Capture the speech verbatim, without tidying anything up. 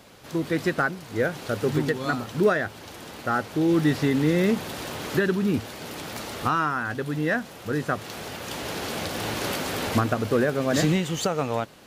Satu pecetan ya, satu pecet nama dua ya. Satu di sini dia ada bunyi. Ah, ada bunyi ya, berisap. Mantap betul ya kawan-kawan ya. Sini susah kawan-kawan.